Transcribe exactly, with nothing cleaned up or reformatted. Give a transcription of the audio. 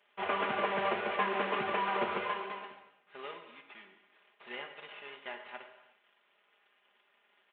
Hello YouTube. Today I'm going to show you guys how to